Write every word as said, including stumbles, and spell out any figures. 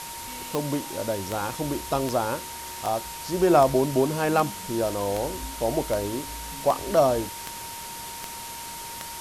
không bị đẩy giá, không bị tăng giá. à, giê bê lờ bốn bốn hai lăm thì nó có một cái quãng đời